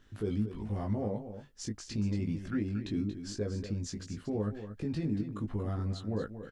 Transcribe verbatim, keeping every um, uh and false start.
Philippe Rameau, sixteen eighty-three to seventeen sixty-four, continued Couperin's work.